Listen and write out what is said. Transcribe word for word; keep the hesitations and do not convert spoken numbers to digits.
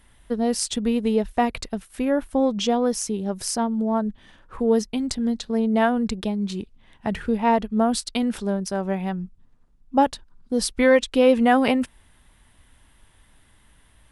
this to be the effect of fearful jealousy of someone who was intimately known to Genji, and who had most influence over him. But the spirit gave no influence.